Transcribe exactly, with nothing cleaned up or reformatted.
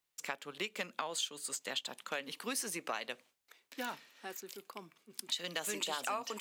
Katholikenausschusses der Stadt Köln. Ich grüße Sie beide. Ja, herzlich willkommen. Schön, dass Sie da sind.